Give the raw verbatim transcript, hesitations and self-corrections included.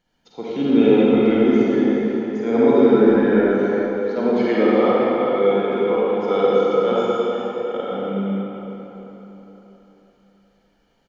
Ce film est un peu dingue, c'est c'est vraiment de, d'aller euh, s'aventurer là-bas euh, et de voir comment ça, ça se passe. Euh,